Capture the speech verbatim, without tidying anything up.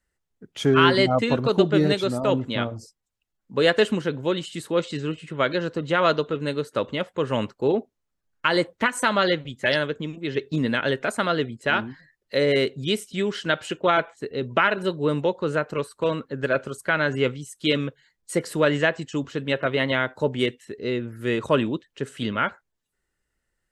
Czy ale tylko do pewnego stopnia. OnlyFans. Bo ja też muszę gwoli ścisłości zwrócić uwagę, że to działa do pewnego stopnia, w porządku, ale ta sama lewica, ja nawet nie mówię, że inna, ale ta sama lewica mm. jest już na przykład bardzo głęboko zatroskana zjawiskiem seksualizacji czy uprzedmiotawiania kobiet w Hollywood czy w filmach.